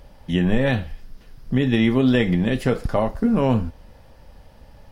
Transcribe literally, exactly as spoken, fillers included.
ned. Vi driver og legger ned kjøttkaken, og